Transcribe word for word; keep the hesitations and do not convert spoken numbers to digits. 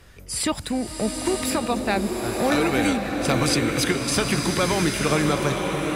Surtout, on coupe son portable. On ah, l'oublie. C'est impossible, parce que ça tu le coupes avant mais tu le rallumes après.